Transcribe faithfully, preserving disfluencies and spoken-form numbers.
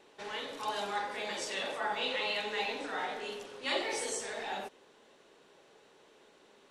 Although Mark pretty much did it for me, I am Megan Gerard, the younger sister of